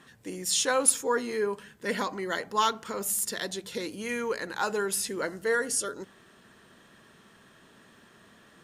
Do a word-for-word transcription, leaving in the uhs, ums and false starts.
these shows for you. They help me write blog posts to educate you and others who I'm very certain